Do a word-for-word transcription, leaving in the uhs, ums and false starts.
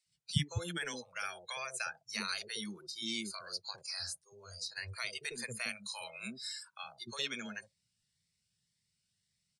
People You May Know ของเราก็จะย้ายไปอยู่ที่ Forest Podcast ด้วยฉะนั้นใครที่เป็นแฟนๆของ People You May Know นะ